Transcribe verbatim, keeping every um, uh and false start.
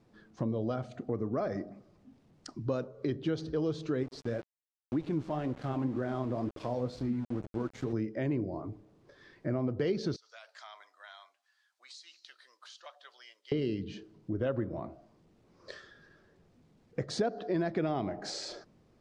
from the left or the right, but it just illustrates that we can find common ground on policy with virtually anyone. And on the basis of that common ground, we seek to constructively engage with everyone. Except in economics,